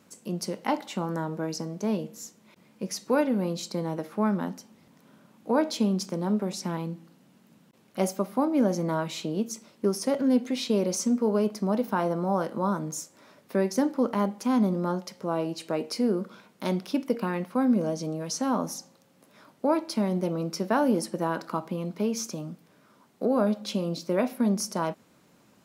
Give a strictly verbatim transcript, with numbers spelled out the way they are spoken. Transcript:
into actual numbers and dates, export a range to another format, or change the number sign. As for formulas in our sheets, you'll certainly appreciate a simple way to modify them all at once. For example, add ten and multiply each by two and keep the current formulas in your cells. Or turn them into values without copying and pasting. Or change the reference type.